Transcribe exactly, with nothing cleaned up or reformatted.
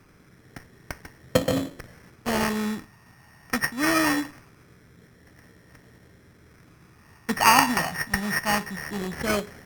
And it's really, it's obvious when you start to see. So